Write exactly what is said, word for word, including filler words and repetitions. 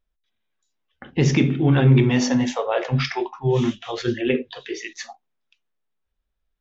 Es gibt unangemessene Verwaltungsstrukturen und personelle Unterbesetzung.